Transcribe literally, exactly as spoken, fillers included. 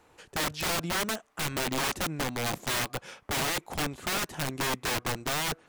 در جریان عملیات ناموفق برای کنترل تنگه داربندر